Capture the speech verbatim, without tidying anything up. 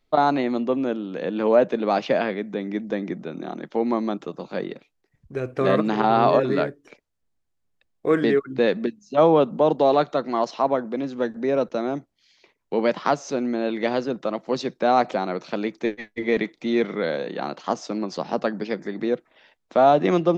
يعني من ضمن ال- الهوايات اللي بعشقها جدا جدا جدا، يعني فوق ما انت تتخيل. ده الطيارات لانها الإبراهيمية هقول ديت. لك قول لي قول بت... لي. بتزود برضه علاقتك مع اصحابك بنسبة كبيرة، تمام. وبتحسن من الجهاز التنفسي بتاعك، يعني بتخليك تجري كتير، آه، يعني تحسن من صحتك بشكل كبير. فدي من ضمن